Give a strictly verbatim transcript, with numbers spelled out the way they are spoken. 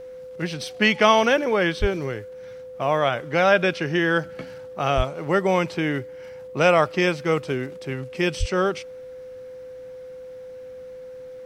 We should speak on anyway, shouldn't we? All right. Glad that you're here. Uh, we're going to let our kids go to, to kids' church.